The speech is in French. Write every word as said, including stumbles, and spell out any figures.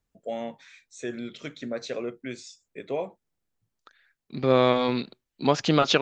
Point, c'est le truc qui m'attire le plus. Et toi? Bah, moi, ce qui m'attire